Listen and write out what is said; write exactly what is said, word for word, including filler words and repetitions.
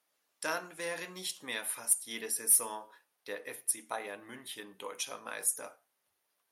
Dann wäre nicht mehr fast jede Saison der F C Bayern München Deutscher Meister.